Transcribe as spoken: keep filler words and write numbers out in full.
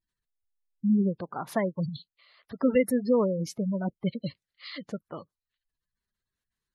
見るとか最後に特別上映してもらって、ちょっと